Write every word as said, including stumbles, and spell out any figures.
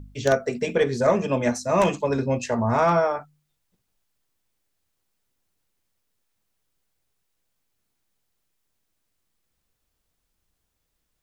já tem, tem previsão de nomeação, de quando eles vão te chamar?